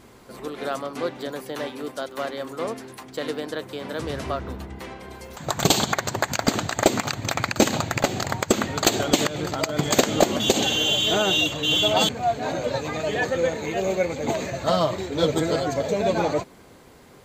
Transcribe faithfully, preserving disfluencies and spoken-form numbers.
School గ్రామంలో Janasena youth ఆధ్వర్యంలో చలివేంద్ర కేంద్రం ఏర్పాటు.